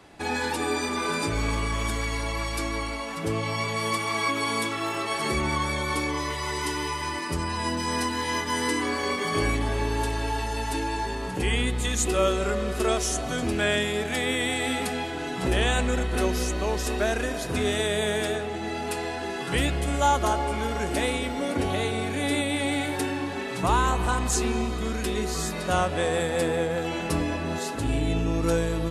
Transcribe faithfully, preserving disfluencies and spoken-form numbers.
Hýtist öðrum þröstum meiri, þenur brjóst og sperrir stél. Vill að allur heimur heyri, hvað hann syngur listavel. Skín úr augum